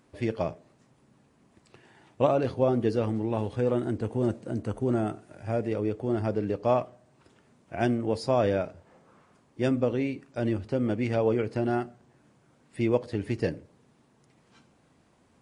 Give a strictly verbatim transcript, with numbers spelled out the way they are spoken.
رفيقا. رأى الإخوان جزاهم الله خيرا أن تكون أن تكون هذه أو يكون هذا اللقاء عن وصايا ينبغي أن يهتم بها ويعتنى في وقت الفتن.